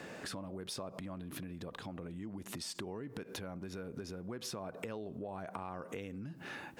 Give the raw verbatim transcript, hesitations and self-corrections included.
It's on our website, beyond infinity dot com dot a u, with this story. But um, there's a there's a website, L Y R N